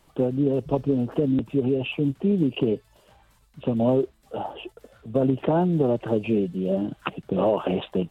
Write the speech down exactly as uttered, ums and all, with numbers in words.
per dire proprio in termini più riassuntivi che, diciamo, valicando la tragedia, che però resta